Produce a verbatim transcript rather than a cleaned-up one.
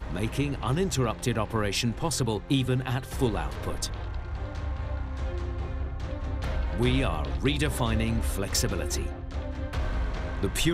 making uninterrupted operation possible even at full output. We are redefining flexibility. The pure